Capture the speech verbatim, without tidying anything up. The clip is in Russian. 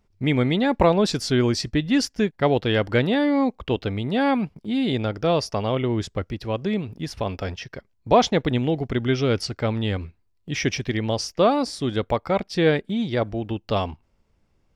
Мимо меня проносятся велосипедисты, кого-то я обгоняю, кто-то меня, и иногда останавливаюсь попить воды из фонтанчика. Башня понемногу приближается ко мне. Еще четыре моста, судя по карте, и я буду там.